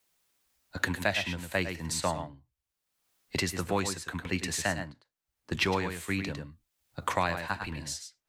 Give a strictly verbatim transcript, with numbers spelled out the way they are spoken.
a confession of faith in song. It is the voice of complete assent, the joy of freedom, a cry of happiness,